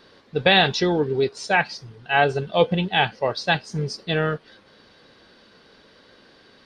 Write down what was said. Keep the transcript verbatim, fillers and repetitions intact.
The band toured with Saxon as an opening act for Saxon's Inner